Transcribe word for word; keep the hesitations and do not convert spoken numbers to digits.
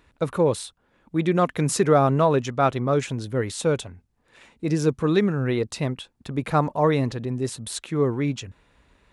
Of course, we do not consider our knowledge about emotions very certain. It is a preliminary attempt to become oriented in this obscure region.